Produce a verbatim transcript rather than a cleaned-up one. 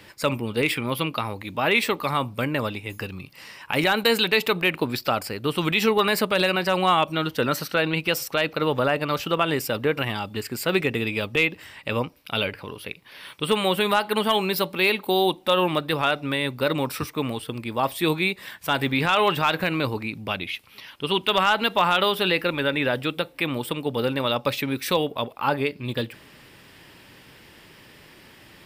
संपूर्ण देश में मौसम कहाँ होगी बारिश और कहाँ बढ़ने वाली है गर्मी। आइए जानते हैं इस लेटेस्ट अपडेट को विस्तार से। दोस्तों वीडियो शुरू करने से पहले कहना चाहूँगा आपने चैनल सब्सक्राइब नहीं किया, सब्सक्राइब करें, वो बेल आइकन अवश्य दबा लें, इससे अपडेट रहें आप देश की सभी कैटेगरी के अपडेट एवं अलर्ट खबरों से। दोस्तों मौसम विभाग के अनुसार उन्नीस अप्रैल को उत्तर और मध्य भारत में गर्म और शुष्क मौसम की वापसी होगी, साथ ही बिहार और झारखंड में होगी बारिश। दोस्तों उत्तर भारत में पहाड़ों से लेकर मैदानी राज्यों तक के मौसम को बदलने वाला पश्चिमी विक्षोभ अब आगे निकल चुका है।